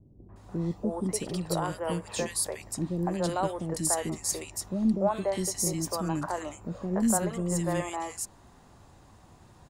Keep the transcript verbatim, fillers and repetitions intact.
We will take him to our grave with respect, and Allah will decide his fate. One day this is Mama Kali. This is very nice.